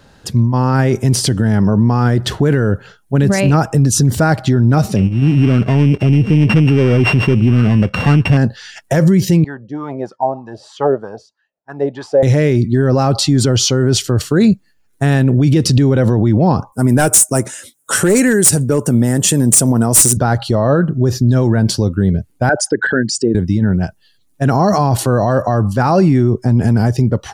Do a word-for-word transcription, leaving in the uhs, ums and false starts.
my Instagram or my Twitter when it's right. not, and it's in fact, you're nothing. You, you don't own anything in terms of the relationship. You don't own the content. Everything you're doing is on this service. And they just say, hey, you're allowed to use our service for free and we get to do whatever we want. I mean, that's like creators have built a mansion in someone else's backyard with no rental agreement. That's the current state of the internet. And our offer, our, our value, and, and I think the